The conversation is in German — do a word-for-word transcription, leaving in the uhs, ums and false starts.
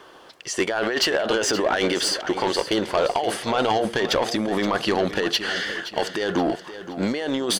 Ist egal, welche Adresse du eingibst, du kommst auf jeden Fall auf meine Homepage, auf die Movie Monkey Homepage, auf der du mehr News